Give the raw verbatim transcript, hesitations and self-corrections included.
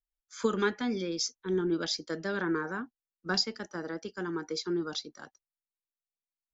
Format en lleis en la Universitat de Granada, va ser catedràtic a la mateixa universitat.